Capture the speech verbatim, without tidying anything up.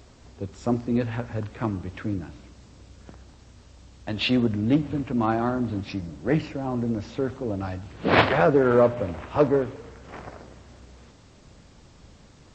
that something had, had come between us. And she would leap into my arms and she'd race around in a circle and I'd gather her up and hug her.